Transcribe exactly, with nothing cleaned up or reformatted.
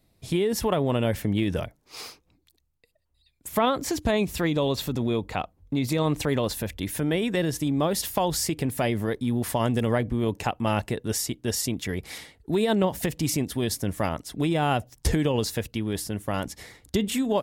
Here's what I want to know from you, though. France is paying three dollars for the World Cup. New Zealand, three dollars fifty. For me, that is the most false second favourite you will find in a Rugby World Cup market this this century. We are not fifty cents worse than France. We are two dollars fifty worse than France. Did you watch